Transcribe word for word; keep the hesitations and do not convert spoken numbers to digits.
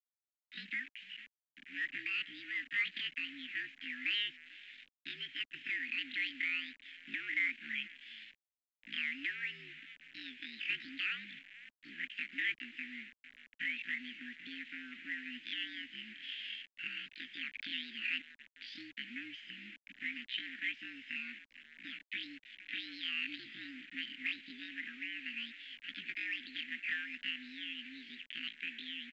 Welcome back, Viva Podcast. I'm your host, Elias. In this episode, I'm joined by Nolan Osborne. Now, Nolan is a hunting guide. He works up north in some of British Columbia's most beautiful wilderness areas and uh, gets the opportunity to hunt sheep and moose and run a train of horses. Uh, yeah, pretty, pretty uh, amazing life he's able to live, and I, I took the way to get him a call this time of year, and we usually connect for beer and